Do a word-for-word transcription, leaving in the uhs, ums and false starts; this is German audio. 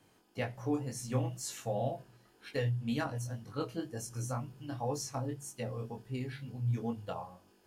Der Kohäsionsfonds stellt mehr als ein Drittel des gesamten Haushalts der Europäischen Union dar.